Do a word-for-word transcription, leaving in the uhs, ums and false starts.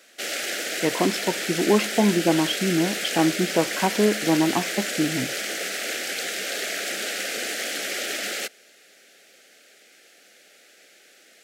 Der konstruktive Ursprung dieser Maschine stammt nicht aus Kassel, sondern aus Esslingen.